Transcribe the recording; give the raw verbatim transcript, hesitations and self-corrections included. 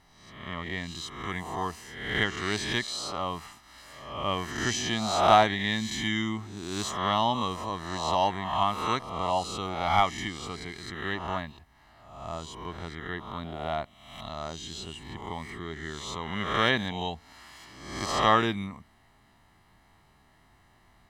you know, again, just putting forth characteristics of of Christians diving into this realm of, of resolving conflict, but also the how-to. So it's a, it's a great blend. Uh, this book has a great blend of that uh, as just as we keep going through it here. So let me pray, and then we'll get started. And